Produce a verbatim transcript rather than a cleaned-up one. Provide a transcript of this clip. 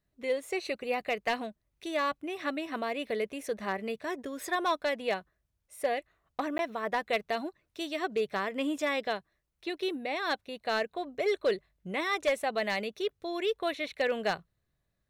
दिल से शुक्रिया करता हूँ कि आपने हमें हमारी गलती सुधारने का दूसरा मौका दिया, सर, और मैं वादा करता हूँ कि यह बेकार नहीं जाएगा, क्योंकि मैं आपकी कार को बिलकुल नया जैसा बनाने की पूरी कोशिश करूँगा।